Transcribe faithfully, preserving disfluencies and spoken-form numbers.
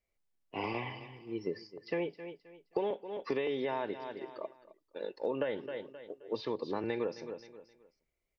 ええ、いいですね。ちなみに、このプレイヤー歴っていうか、えっと、オンラインのおお仕事何年ぐらいされてますか？